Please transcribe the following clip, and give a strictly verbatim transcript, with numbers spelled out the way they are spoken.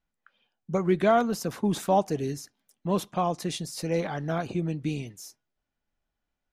But regardless of whose fault it is, most politicians today are not human beings.